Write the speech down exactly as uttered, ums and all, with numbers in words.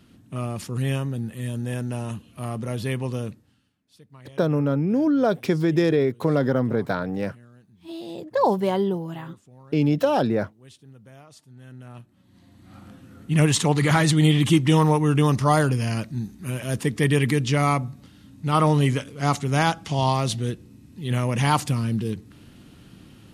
uh, for him, and and then uh, uh, but I was able to stick my head. Non ha nulla a che vedere con la Gran Bretagna. E dove allora? In Italia. You know, just told the guys we needed to keep doing what we were doing prior to that, and I think they did a good job. Not only after that pause, but you know, at halftime to